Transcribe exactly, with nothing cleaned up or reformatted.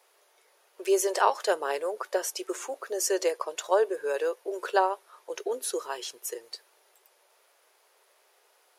Wir sind auch der Meinung, dass die Befugnisse der Kontrollbehörde unklar und unzureichend sind.